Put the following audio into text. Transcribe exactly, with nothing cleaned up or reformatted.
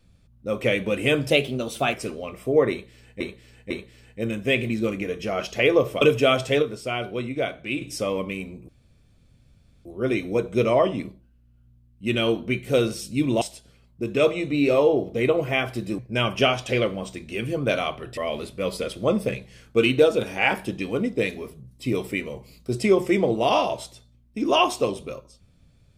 Okay, but him taking those fights at one forty and then thinking he's going to get a Josh Taylor fight. What if Josh Taylor decides, well, you got beat, so, I mean, really, what good are you? You know, because you lost. The W B O, they don't have to do. Now, if Josh Taylor wants to give him that opportunity for all his belts, that's one thing. But he doesn't have to do anything with Teofimo because Teofimo lost. He lost those belts.